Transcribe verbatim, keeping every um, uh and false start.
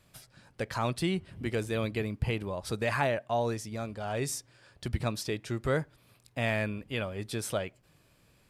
the county because they weren't getting paid well. So they hired all these young guys to become state trooper. And, you know, it's just like,